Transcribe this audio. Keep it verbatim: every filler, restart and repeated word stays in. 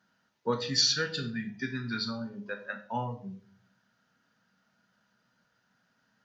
but he certainly didn't desire that an army